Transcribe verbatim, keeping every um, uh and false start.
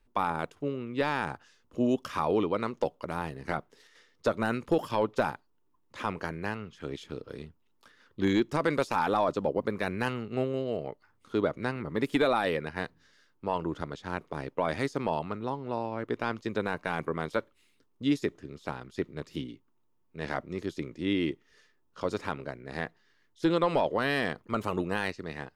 ป่าทุ่งหญ้าภูเขาหรือว่าน้ำตกก็ได้นะครับจากนั้นพวกเขาจะทำการนั่งเฉยๆหรือถ้าเป็นภาษาเราอาจจะบอกว่าเป็นการนั่งโง่ๆคือแบบนั่งแบบไม่ได้คิดอะไรนะฮะมองดูธรรมชาติไปปล่อยให้สมองมันล่องลอยไปตามจินตนาการประมาณสัก ยี่สิบถึงสามสิบ นาทีนะครับนี่คือสิ่งที่เขาจะทำกันนะฮะซึ่งก็ต้องบอกว่ามันฟังดูง่ายใช่ไหมฮะ